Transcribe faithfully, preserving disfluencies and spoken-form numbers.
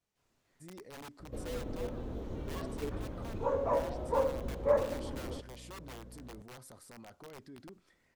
Elle écoute ça et tout. Je dis, ok, cool. Je, je serais chaud de, de voir ça ressemble à quoi et tout et tout.